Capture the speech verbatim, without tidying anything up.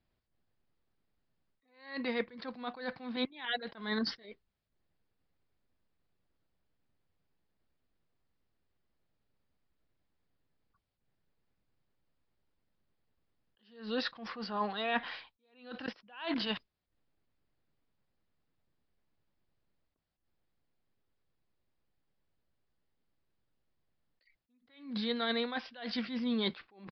É, de repente alguma coisa conveniada também, não sei. Jesus, confusão. É, e era em outra cidade? Entendi, não é nenhuma cidade vizinha, tipo,